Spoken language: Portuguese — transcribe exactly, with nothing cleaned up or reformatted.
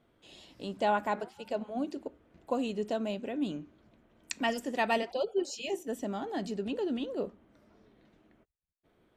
Então acaba que fica muito co- corrido também pra mim. Mas você trabalha todos os dias da semana, de domingo a domingo?